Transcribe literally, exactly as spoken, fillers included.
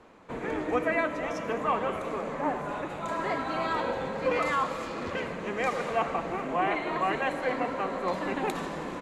我在要觉醒的时候我就死了。那你今天要今天要？也没有不知道，我还我还在睡梦当中。